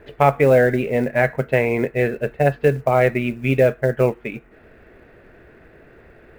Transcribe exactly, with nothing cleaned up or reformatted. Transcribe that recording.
Its popularity in Aquitaine is attested by the Vita per Dolfi.